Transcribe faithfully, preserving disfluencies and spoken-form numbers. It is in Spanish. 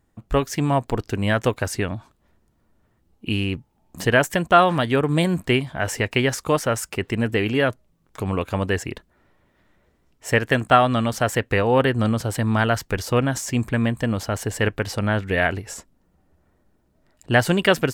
próxima oportunidad o ocasión. Y serás tentado mayormente hacia aquellas cosas que tienes debilidad, como lo acabamos de decir. Ser tentado no nos hace peores, no nos hace malas personas, simplemente nos hace ser personas reales. Las únicas personas